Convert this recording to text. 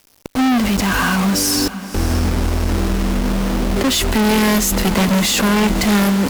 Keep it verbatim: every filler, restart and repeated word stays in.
und wieder aus. Du spürst, wie deine Schultern